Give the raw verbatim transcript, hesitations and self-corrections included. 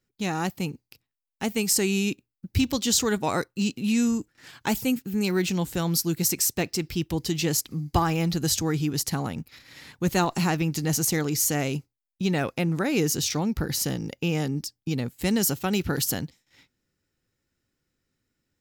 Yeah, I think, I think so. You people just sort of are you, you. I think in the original films, Lucas expected people to just buy into the story he was telling, without having to necessarily say, you know, and Rey is a strong person, and you know, Finn is a funny person.